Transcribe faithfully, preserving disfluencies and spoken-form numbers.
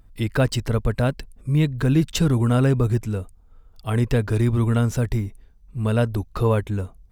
एका चित्रपटात मी एक गलिच्छ रुग्णालय बघितलं आणि त्या गरीब रुग्णांसाठी मला दुःख वाटलं.